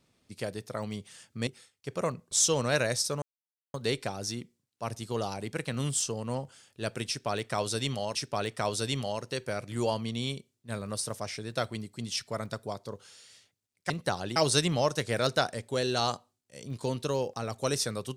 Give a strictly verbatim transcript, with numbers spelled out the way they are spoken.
ha dei traumi, che però sono e restano dei casi particolari, perché non sono la principale causa di morte, principale causa di morte per gli uomini nella nostra fascia d'età, quindi quindici quarantaquattro. Causa di morte che in realtà è quella incontro alla quale si è andato